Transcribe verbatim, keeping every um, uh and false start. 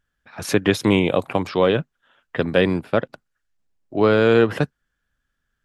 حسيت جسمي أضخم شوية، كان باين الفرق. وخدت